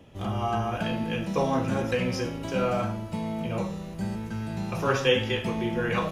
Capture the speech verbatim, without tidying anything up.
uh, and, and thorns and other things that, uh, you know, a first aid kit would be very helpful.